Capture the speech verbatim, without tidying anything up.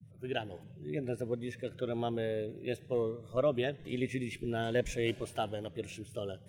wygraną. Jedna zawodniczka, którą mamy, jest po chorobie i liczyliśmy na lepszą jej postawę na pierwszym stole.